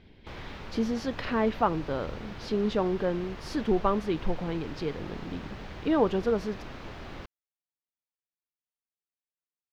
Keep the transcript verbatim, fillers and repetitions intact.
其实是开放的心胸跟试图帮自己拓宽眼界的能力。因为我觉得这个是